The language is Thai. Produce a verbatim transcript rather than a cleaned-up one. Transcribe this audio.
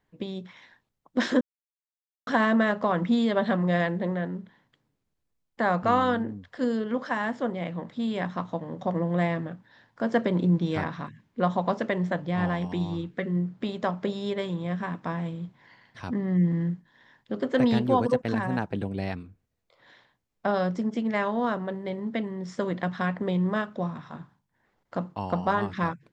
ปี ลูกค้ามาก่อนพี่จะมาทำงานทั้งนั้น แต่อืก็มคือลูกค้าส่วนใหญ่ของพี่อะค่ะของของโรงแรมอะก็จะเป็นอินเดียค่ะครับแล้วเขาก็จะเป็นสัญญาอ๋รายปีอเป็นปีต่อปีอะไรอย่างเงี้ยค่ะไปอืครับมแล้วก็จะแต่มีพการอยู่ก็จะเป็นลัวกลูกค้ากษณะเป็นโรงแรมเออจริงๆแล้วอ่ะมันเน้นเป็นสวีทอพาร์ตเมนต์มากกว่าค่ะกับอ๋อกับบ้านครับพัก